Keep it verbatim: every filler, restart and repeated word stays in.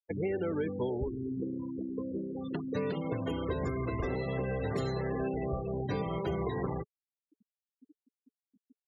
Henry Ford.